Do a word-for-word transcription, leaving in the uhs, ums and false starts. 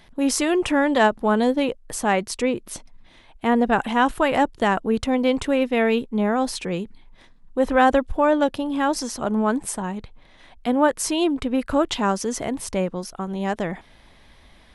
We soon turned up one of the side streets, and about halfway up that we turned into a very narrow street, with rather poor-looking houses on one side, and what seemed to be coach houses and stables on the other.